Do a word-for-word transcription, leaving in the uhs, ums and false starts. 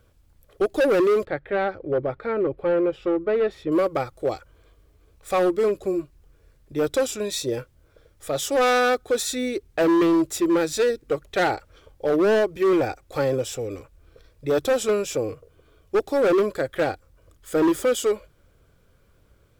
Wokɔ w'anim kakra wɔ Bakano kwan no so bɛyɛ sima baako a fa wo benkum de ɛtɔ so nsia fa so a kosi Amintimaze doctor ɔwɔ Biola kwan no so no de ɛtɔ so nson wokɔ w'anim kakra fa nifa so